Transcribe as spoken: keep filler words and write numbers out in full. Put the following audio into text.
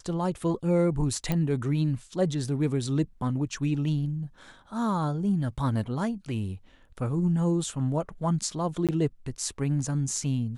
delightful herb whose tender green fledges the river's lip on which we lean. Ah, lean upon it lightly, for who knows from what once lovely lip it springs unseen.